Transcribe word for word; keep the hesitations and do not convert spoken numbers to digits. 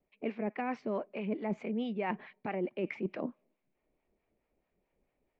El fracaso es la semilla para el éxito.